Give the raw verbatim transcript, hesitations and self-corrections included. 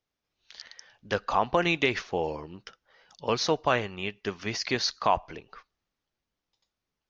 The company they formed also pioneered the viscous coupling.